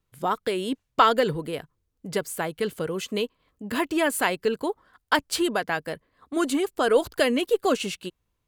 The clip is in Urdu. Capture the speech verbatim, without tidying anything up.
واقعی پاگل ہو گیا جب سائیکل فروش نے گھٹیا سائیکل کو اچھی بتا کر مجھے فروخت کرنے کی کوشش کی۔